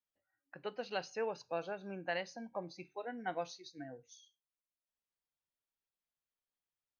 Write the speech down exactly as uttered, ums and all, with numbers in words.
Que totes les seues coses m'interessen com si foren negocis meus.